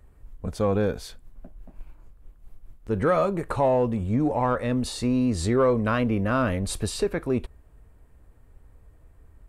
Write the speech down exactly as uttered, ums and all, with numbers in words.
What's all this? The drug, called U R M C zero ninety-nine, specifically